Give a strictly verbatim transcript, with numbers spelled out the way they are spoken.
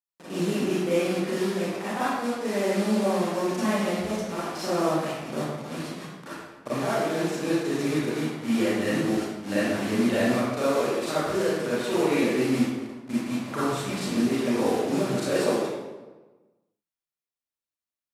i livet i dag med kød. Jeg har faktisk nu, hvor vi tager en landbrugsret, så og her er det til det, det er fordi vi er et landbrugsland hjemme i Danmark, så er det en stor del af det, vi går spise med det, vi går hundrede og halvtreds år.